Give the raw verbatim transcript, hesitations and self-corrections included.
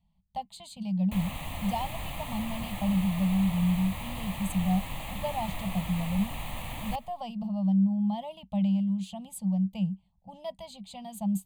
ತಕ್ಷಶಿಲೆಗಳು ಜಾಗತಿಕ ಮನ್ನಣೆ ಪಡೆದಿದ್ದವು ಎಂದು ಉಲ್ಲೇಖಿಸಿದ ಉಪರಾಷ್ಟ್ರಪತಿಯವರು, ಗತವೈಭವವನ್ನು ಮರಳಿ ಪಡೆಯಲು ಶ್ರಮಿಸುವಂತೆ ಉನ್ನತ ಶಿಕ್ಷಣ ಸಂಸ್ಥೆ